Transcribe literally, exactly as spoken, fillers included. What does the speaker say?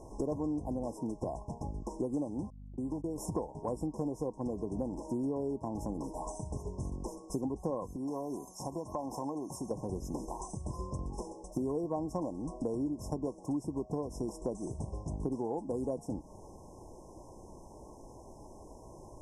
여러분 안녕하십니까? 여기는 미국의 수도 워싱턴에서 보내드리는 브이오에이 방송입니다. 지금부터 브이오에이 새벽 방송을 시작하겠습니다. 브이오에이 방송은 매일 새벽 두 시부터 세 시까지 그리고 매일 아침